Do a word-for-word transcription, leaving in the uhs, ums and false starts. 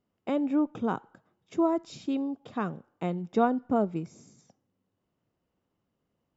Andrew Clarke, Chua Chim Kang and John Purvis